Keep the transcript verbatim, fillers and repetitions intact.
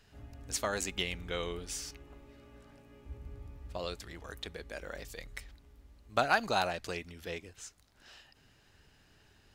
As far as the game goes, Fallout three worked a bit better, I think. But I'm glad I played New Vegas.